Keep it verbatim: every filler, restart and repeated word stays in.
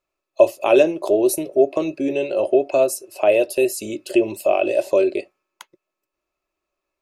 Auf allen großen Opernbühnen Europas feierte sie triumphale Erfolge.